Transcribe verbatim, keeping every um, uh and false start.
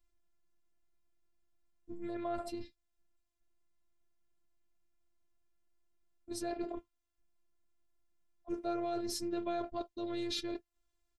Memati. Özellikle Kurtlar Vadisi'nde bayağı patlama yaşıyor.